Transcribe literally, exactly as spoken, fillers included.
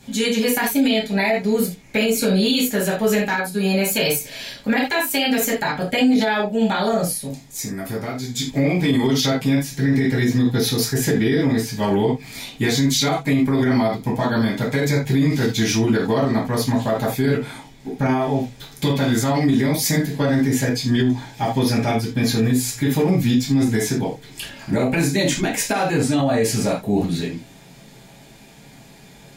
dia de ressarcimento, né, dos pensionistas, aposentados do I N S S. Como é que está sendo essa etapa? Tem já algum balanço? Sim, na verdade, de ontem e hoje já quinhentas e trinta e três mil pessoas receberam esse valor e a gente já tem programado para o pagamento até dia trinta de julho, agora, na próxima quarta-feira, para totalizar um milhão cento e quarenta e sete mil aposentados e pensionistas que foram vítimas desse golpe. Agora, presidente, como é que está a adesão a esses acordos aí?